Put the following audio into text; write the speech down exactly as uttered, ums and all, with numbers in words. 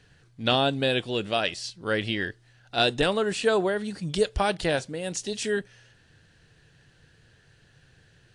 non-medical advice right here. Uh, download our show wherever you can get podcasts, man. Stitcher,